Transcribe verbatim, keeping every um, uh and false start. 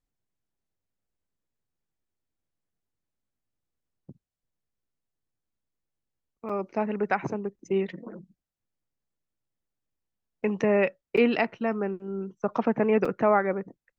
اه، بتاعة البيت احسن بكتير. انت ايه الاكلة من ثقافة تانية دقتها وعجبتك؟